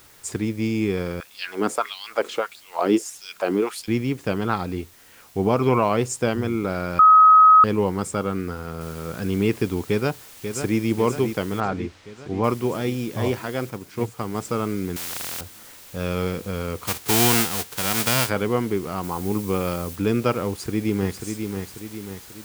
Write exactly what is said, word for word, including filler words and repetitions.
ثري دي آه، يعني مثلا لو عندك شكل وعايز تعمله في ثري دي بتعملها عليه. وبرضه لو عايز تعمل آه، حلوة مثلا انيميتد وكده ثري دي برضه بتعملها عليه. وبرضه اي اي اه حاجة انت بتشوفها مثلا من آه، آه، كرتون او الكلام ده غالبا بيبقى معمول ببلندر او ثري دي ماكس.